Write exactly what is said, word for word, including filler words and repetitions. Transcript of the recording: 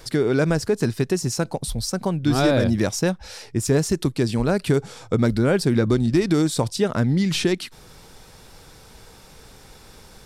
Parce que la mascotte, elle fêtait ses cinquante, son cinquante-deuxième ouais. anniversaire. Et c'est à cette occasion-là que euh, McDonald's a eu la bonne idée de sortir un milkshake.